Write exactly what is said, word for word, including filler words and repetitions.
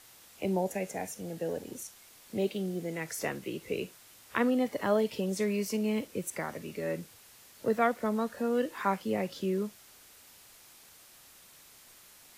and multitasking abilities, making you the next M V P. I mean, if the L A Kings are using it, it's gotta be good. With our promo code HockeyIQ,